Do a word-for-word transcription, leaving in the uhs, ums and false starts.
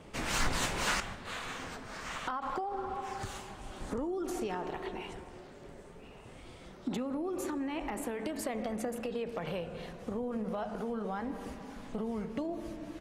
आपको रूल्स याद रखने हैं। जो रूल्स हमने असर्टिव सेंटेंसेस के लिए पढ़े, rule rule one, rule to,